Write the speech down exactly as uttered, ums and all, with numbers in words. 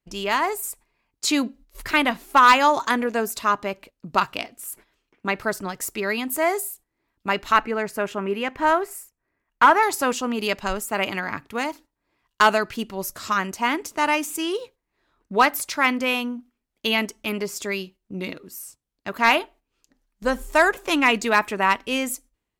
ideas to kind of file under those topic buckets. My personal experiences, my popular social media posts, other social media posts that I interact with, other people's content that I see, what's trending, and industry news. Okay? The third thing I do after that is